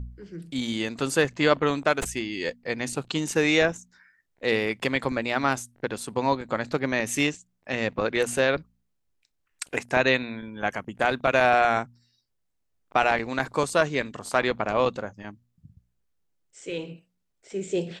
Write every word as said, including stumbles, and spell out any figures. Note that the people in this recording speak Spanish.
Ujú. Y entonces te iba a preguntar si en esos quince días, eh, qué me convenía más, pero supongo que con esto que me decís, eh, podría ser estar en la capital para, para algunas cosas y en Rosario para otras, digamos. Sí, sí, sí.